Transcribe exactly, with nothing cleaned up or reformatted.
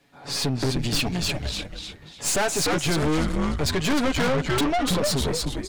C'est une belle vision. Ça, c'est ce que Dieu veut. Parce que Dieu veut que tout le monde soit sauvé.